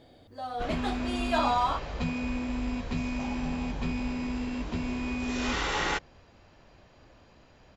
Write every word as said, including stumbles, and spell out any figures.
เหรอในตึกมีเหรอ